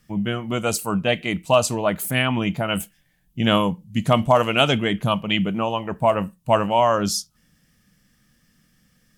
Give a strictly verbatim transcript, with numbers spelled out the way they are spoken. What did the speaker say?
who've been with us for a decade plus, who are like family, kind of, you know, become part of another great company, but no longer part of part of ours.